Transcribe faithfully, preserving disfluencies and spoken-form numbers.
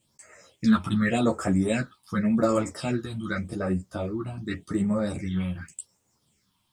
En la primera localidad fue nombrado alcalde durante la dictadura de Primo de Rivera.